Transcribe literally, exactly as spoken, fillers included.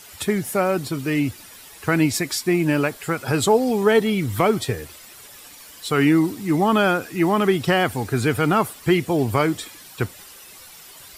two-thirds of the twenty sixteen electorate has already voted. So you you want to you want to be careful, because if enough people vote to